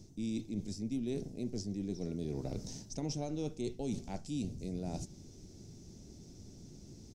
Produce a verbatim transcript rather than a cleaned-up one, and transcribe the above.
y imprescindible, imprescindible con el medio rural. Estamos hablando de que hoy, aquí, en la